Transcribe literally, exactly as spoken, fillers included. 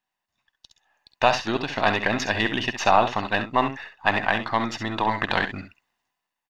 Das würde für eine ganz erhebliche Zahl von Rentnern eine Einkommensminderung bedeuten.